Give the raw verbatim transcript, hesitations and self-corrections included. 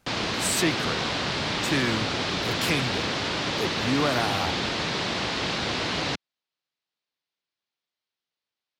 secret to the kingdom that you and I